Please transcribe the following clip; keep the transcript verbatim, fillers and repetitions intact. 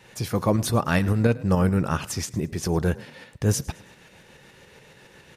Herzlich willkommen zur hundertneunundachtzigsten Episode des